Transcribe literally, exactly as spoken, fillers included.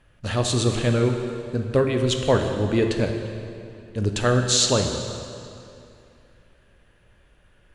The houses of Hanno and thirty of his party will be attacked, and the tyrant slain.